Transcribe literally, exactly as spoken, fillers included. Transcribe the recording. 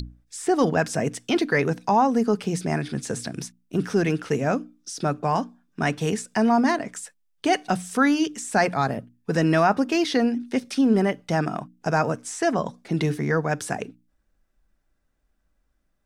Civil websites integrate with all legal case management systems, including Clio, Smokeball, MyCase, and Lawmatics. Get a free site audit with a no-obligation fifteen-minute demo about what Civil can do for your website.